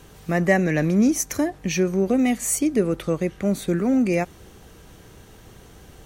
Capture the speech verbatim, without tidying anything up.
Madame la ministre, je vous remercie de votre réponse longue et